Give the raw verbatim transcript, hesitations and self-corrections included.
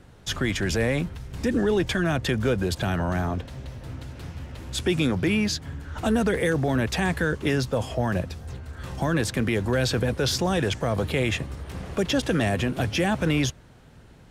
Creatures, eh? Didn't really turn out too good this time around. Speaking of bees, another airborne attacker is the hornet. Hornets can be aggressive at the slightest provocation, but just imagine a Japanese